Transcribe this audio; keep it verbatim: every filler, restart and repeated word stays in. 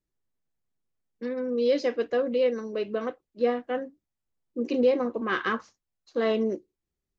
Mmm, iya siapa tahu dia emang baik banget, ya kan, mungkin dia emang pemaaf, selain